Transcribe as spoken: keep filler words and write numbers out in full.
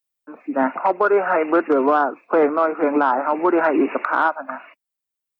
สินะเฮาบ่ได้ให้เบิดแบบว่าแพงน้อยแพงหลายเฮาบ่ได้ให้เอกภาพนะ